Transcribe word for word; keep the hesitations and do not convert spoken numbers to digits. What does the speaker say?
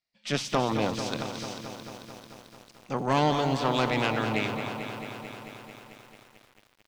Just don't miss it. The Romans are living under Nero.